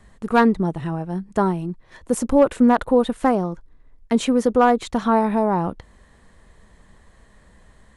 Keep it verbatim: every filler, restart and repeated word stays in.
The grandmother, however, dying, the support from that quarter failed, and she was obliged to hire her out.